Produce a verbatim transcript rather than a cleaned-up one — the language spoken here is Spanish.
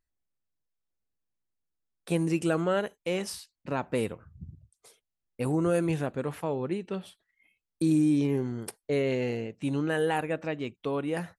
Kendrick Lamar es rapero. Es uno de mis raperos favoritos y mm, eh, tiene una larga trayectoria